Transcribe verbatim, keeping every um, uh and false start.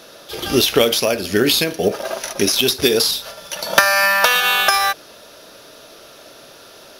The Scruggs slide is very simple. It's just this.